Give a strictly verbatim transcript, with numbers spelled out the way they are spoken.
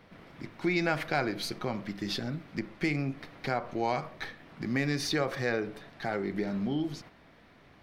the Queen of Calypso competition, the Pink Cap Walk, the Ministry of Health Caribbean Moves,